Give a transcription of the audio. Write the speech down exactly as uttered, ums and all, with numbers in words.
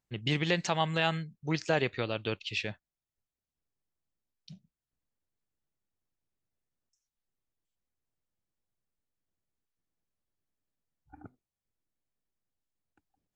Hani birbirlerini tamamlayan build'ler yapıyorlar dört kişi.